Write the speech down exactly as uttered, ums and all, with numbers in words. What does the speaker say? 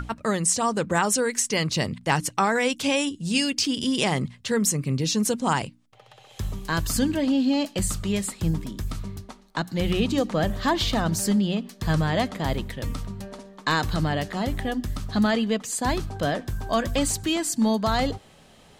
or install the browser extension. That's R A K U T E N. Terms and conditions apply. आप सुन रहे हैं S B S Hindi. अपने radio पर हर शाम सुनिए हमारा कार्यक्रम। आप हमारा कार्यक्रम हमारी वेबसाइट पर और एस बी एस मोबाइल